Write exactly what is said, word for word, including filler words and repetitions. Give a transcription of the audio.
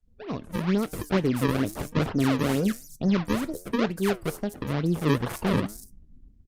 No, not studied during its freshman day, and had brought it to a degree of perfection not easily disturbed.